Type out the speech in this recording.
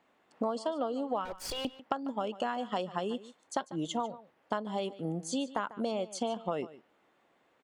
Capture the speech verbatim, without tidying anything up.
外甥女話知濱海街係喺鰂魚涌，但係唔知搭咩車去。